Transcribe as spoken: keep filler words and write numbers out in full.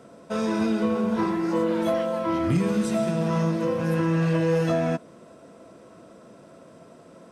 Music of the band.